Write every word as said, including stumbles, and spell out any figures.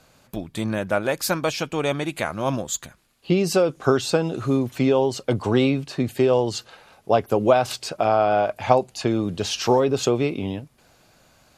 Putin, dall'ex ambasciatore americano a Mosca. He's a person who feels aggrieved, who feels like the West uh, helped to destroy the Soviet Union.